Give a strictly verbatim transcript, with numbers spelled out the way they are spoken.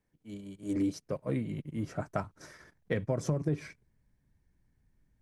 y, y listo, y, y ya está. Eh, por suerte,